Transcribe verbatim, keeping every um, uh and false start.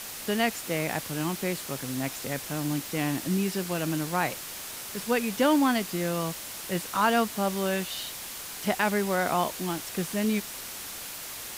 The next day, I put it on Facebook, and the next day I put it on LinkedIn, and these are what I'm going to write. Because what you don't want to do is auto-publish to everywhere all at once, because then you